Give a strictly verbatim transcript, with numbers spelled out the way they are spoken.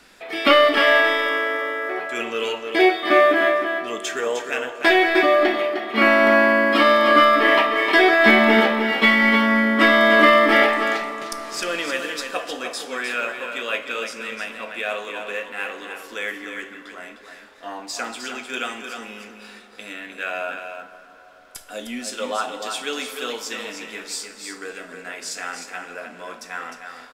Doing a little, little, little trill kind of. So anyway, there's a couple licks for you. I hope you like those, and they might help you out a little bit and add a little flair to your rhythm playing. Um, sounds really good on clean, and uh, I use it a lot. It just really fills in and gives your rhythm a nice sound, kind of that Motown